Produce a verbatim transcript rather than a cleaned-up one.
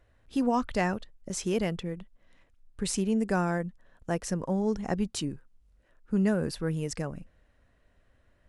He walked out as he had entered, preceding the guard like some old habitué who knows where he is going.